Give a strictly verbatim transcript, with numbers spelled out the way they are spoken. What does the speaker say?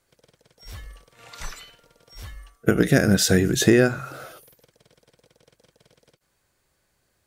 If we're getting a save, it's here.